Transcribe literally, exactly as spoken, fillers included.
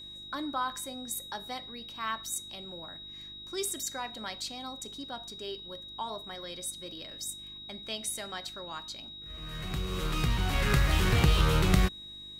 unboxings, event recaps, and more. Please subscribe to my channel to keep up to date with all of my latest videos. And thanks so much for watching.